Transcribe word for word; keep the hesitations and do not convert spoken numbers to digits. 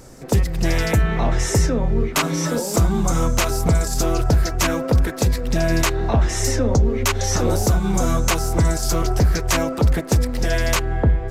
К ней. А все, а все. Самая опасная сорт, я хотел подкатить к ней. А все, все. Она самая опасная сорт, я хотел подкатить к ней.